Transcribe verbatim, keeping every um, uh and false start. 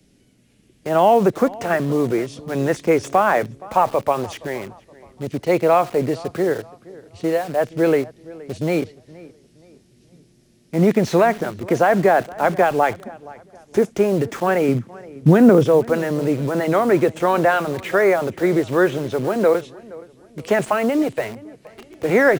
in all the QuickTime movies, when in this case five, pop up on the screen. And if you take it off, they disappear. See that? That's really, it's neat. And you can select them, because I've got, I've got like fifteen to twenty windows open, and when they, when they normally get thrown down on the tray on the previous versions of Windows, you can't find anything. But here,